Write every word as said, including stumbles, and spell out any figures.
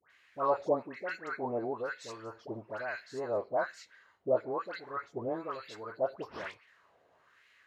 En les quantitats reconegudes se'ls descomptarà, si és el cas, la quota corresponent de la Seguretat Social.